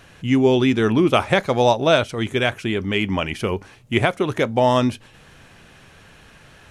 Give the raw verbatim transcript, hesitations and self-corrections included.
you will either lose a heck of a lot less or you could actually have made money. So you have to look at bonds